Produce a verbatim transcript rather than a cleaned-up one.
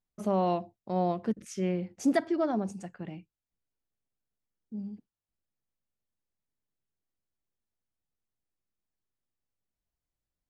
그래서 어, 그치. 진짜 피곤하면 진짜 그래. 음,